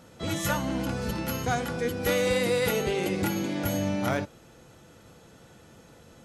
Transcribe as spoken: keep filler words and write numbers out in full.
संकट तेरे